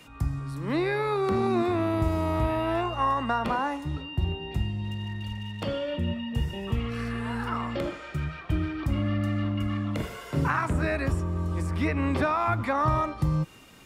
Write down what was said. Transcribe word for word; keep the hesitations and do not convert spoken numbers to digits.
There's you on my mind. I said it's, it's getting doggone